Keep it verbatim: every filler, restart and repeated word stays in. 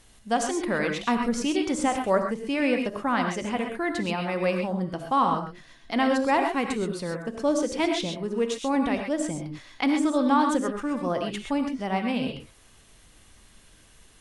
Thus encouraged, I proceeded to set forth the theory of the crime as it had occurred to me on my way home in the fog, and I was gratified to observe the close attention with which Thorndyke listened, and his little nods of approval at each point that I made.